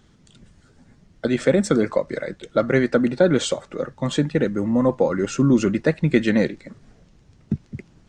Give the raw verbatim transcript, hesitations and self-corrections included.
A differenza del copyright, la brevettabilità del software consentirebbe un monopolio sull'uso di tecniche generiche.